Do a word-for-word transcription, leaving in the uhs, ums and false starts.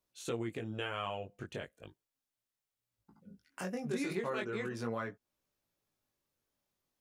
so we can now protect them. I think this is part of the reason why